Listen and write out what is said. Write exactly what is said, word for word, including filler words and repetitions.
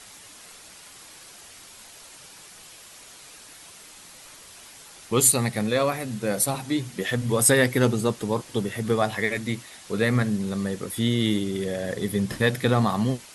بص، انا كان ليا واحد صاحبي بيحب وسايا كده بالظبط، برضه بيحب بقى الحاجات دي. ودايما لما يبقى في ايفنتات كده معمول